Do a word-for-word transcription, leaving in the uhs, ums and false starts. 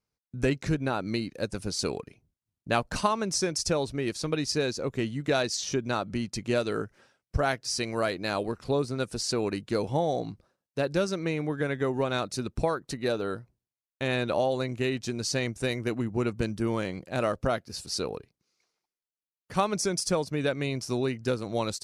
they could not meet at the facility. Now, common sense tells me if somebody says, okay, you guys should not be together practicing right now, we're closing the facility, go home, that doesn't mean we're going to go run out to the park together and all engage in the same thing that we would have been doing at our practice facility. Common sense tells me that means the league doesn't want us